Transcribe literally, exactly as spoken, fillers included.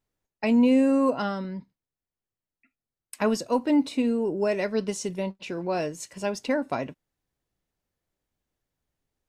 I knew um, I was open to whatever this adventure was because I was terrified.